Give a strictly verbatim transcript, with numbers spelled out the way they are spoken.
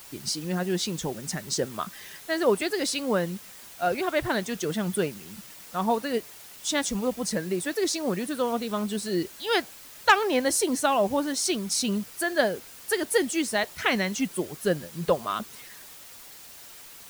演戏，因为他就是性丑闻缠身嘛。但是我觉得这个新闻，呃，因为他被判了就九项罪名，然后这个现在全部都不成立，所以这个新闻我觉得最重要的地方就是，因为当年的性骚扰或是性侵，真的这个证据实在太难去佐证了，你懂吗？